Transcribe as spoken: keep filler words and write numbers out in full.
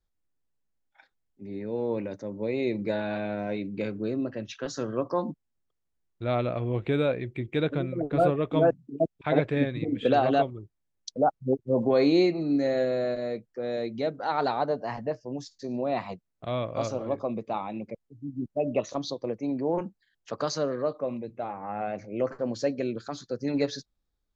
فيولا. طب وايه يبقى؟ يبقى هيجوين ما كانش كسر الرقم. لا لا، هو كده يمكن كده كان كسر رقم حاجة تاني مش لا لا الرقم. لا، هيجوين آه، ك- جاب اعلى عدد اهداف في موسم واحد. اه اه كسر ايوه. الرقم بتاع انه كان مسجل خمسة وثلاثين جون، فكسر الرقم بتاع اللي هو كان مسجل خمسة وثلاثين وجاب